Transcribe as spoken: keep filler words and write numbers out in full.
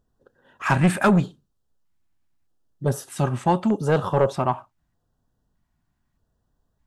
حريف قوي، بس تصرفاته زي الخرا بصراحة.